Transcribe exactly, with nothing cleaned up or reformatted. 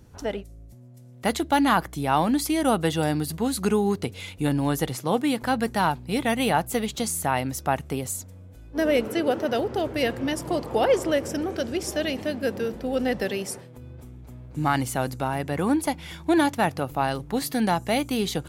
Taču panākt jaunus ierobežojumus būs grūti, jo nozares lobija kabatā ir arī atsevišķas Saeimas partijas. Nevajag dzīvot tādā utopijā, ka mēs kaut ko aizlieksim, nu tad viss arī tagad to nedarīs. Mani sauc Baiba Runce, un atvērto failu pusstundā pētīšu,